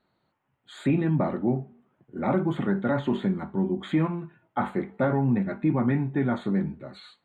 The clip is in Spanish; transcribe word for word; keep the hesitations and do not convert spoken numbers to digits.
Sin embargo, largos retrasos en la producción afectaron negativamente las ventas.